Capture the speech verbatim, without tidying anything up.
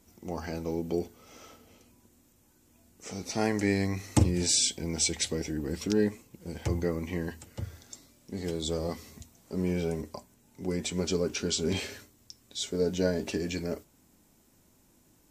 more handleable. For the time being, he's in the six by three by three. He'll go in here because uh, I'm using way too much electricity just for that giant cage and that